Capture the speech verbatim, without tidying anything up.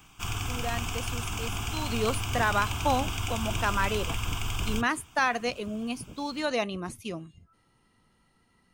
Durante sus estudios trabajó como camarera y más tarde en un estudio de animación.